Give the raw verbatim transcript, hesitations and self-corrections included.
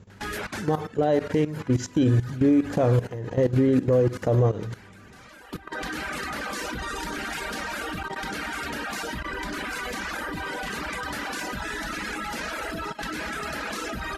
Mark Lai Peng Christine, Yui Kang, and Adri Lloyd Kamal.